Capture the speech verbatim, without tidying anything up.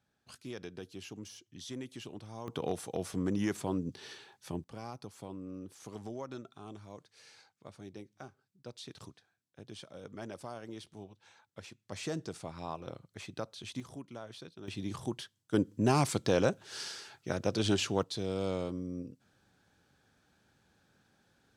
omgekeerde, dat je soms zinnetjes onthoudt of, of een manier van, van praten of van verwoorden aanhoudt, waarvan je denkt, ah, dat zit goed. Dus uh, mijn ervaring is bijvoorbeeld, als je patiëntenverhalen, als je, dat, als je die goed luistert en als je die goed kunt navertellen, ja, dat is een soort... Uh,